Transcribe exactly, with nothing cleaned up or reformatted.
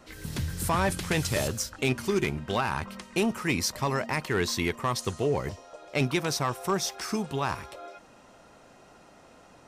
Five printheads, including black, increase color accuracy across the board and give us our first true black.